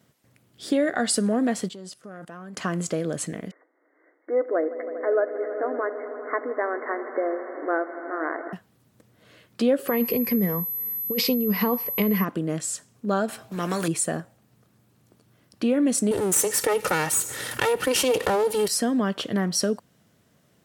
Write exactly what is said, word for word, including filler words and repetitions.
Here are some more messages for our Valentine's Day listeners. Dear Blake, I love you so much. Happy Valentine's Day. Love, Mariah. Dear Frank and Camille, wishing you health and happiness. Love, Mama Lisa. Dear Miss Newton's sixth grade class, I appreciate all of you so much, and I'm so